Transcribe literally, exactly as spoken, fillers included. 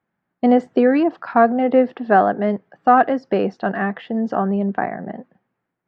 In his theory of cognitive development, thought is based on actions on the environment.